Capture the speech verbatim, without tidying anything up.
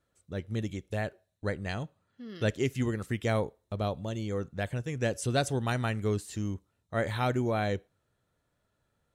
like mitigate that right now. Hmm. Like if you were going to freak out about money or that kind of thing, that, so that's where my mind goes to, all right, how do I